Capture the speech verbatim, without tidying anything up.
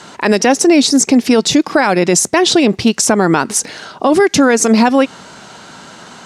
and the destinations can feel too crowded, especially in peak summer months. Over-tourism heavily